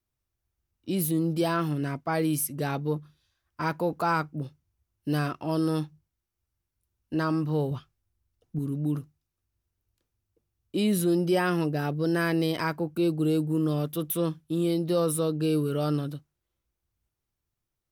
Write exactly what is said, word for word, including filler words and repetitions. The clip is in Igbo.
Izu ndị ahụ na Paris ga-abụ akụkọ akpụ na ọnụ na mba ụwa gburugburu. Izu ndị ahụ ga-abụ naanị akụkọ egwuregwu na ọtụtụ ihe ndị ọzọ ga-ewere ọnọdụ.